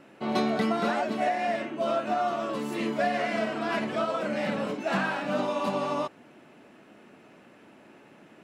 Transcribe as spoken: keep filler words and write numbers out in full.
Al tempo non si ferma, corre lontano.